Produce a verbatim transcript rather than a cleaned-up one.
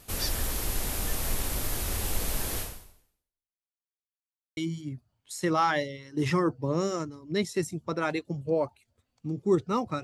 E, sei lá, é Legião Urbana, nem sei se enquadraria como rock. Não curto, não, cara.